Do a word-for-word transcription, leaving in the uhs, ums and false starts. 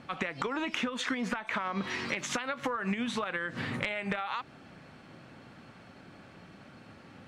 that. Go to the kill screens dot com and sign up for our newsletter, and uh,